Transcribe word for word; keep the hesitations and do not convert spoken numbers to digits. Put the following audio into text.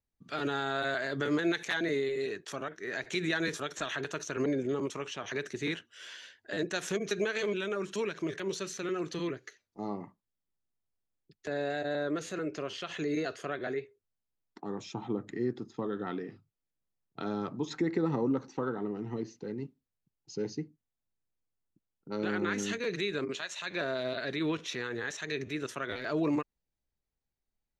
انا بما انك يعني اتفرجت اكيد يعني اتفرجت على حاجات اكتر مني، لان انا ما اتفرجتش على حاجات كتير. انت فهمت دماغي من اللي انا قلته لك، من الكام مسلسل اللي انا قلته لك. اه. انت مثلا ترشح لي ايه اتفرج عليه؟ ارشح لك ايه تتفرج عليه؟ آه بص، كده كده هقول لك اتفرج على مان هايست تاني، اساسي. لا انا عايز آه حاجه جديده، مش عايز حاجه ري واتش، يعني عايز حاجه جديده اتفرج عليها اول مره.